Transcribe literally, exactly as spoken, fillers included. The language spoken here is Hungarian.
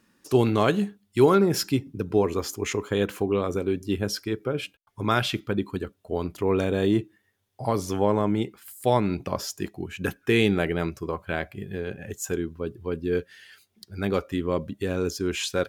Stone nagy, jól néz ki, de borzasztó sok helyet foglal az elődjéhez képest. A másik pedig, hogy a kontrollerei az valami fantasztikus, de tényleg nem tudok rá egyszerűbb vagy, vagy negatívabb jelzős